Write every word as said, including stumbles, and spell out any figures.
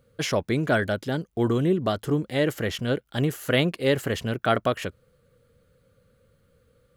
म्हज्या शॉपिंग कार्टांतल्यान Odonil bathroom air freshener आनी फ्रँक एअर फ्रेशनर काडपाक शकता.